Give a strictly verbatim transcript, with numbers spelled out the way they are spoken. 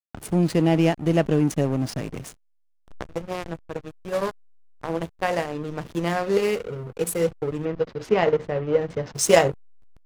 funcionaria de la provincia de Buenos Aires. La pandemia nos permitió a una escala inimaginable ese descubrimiento social, esa evidencia social.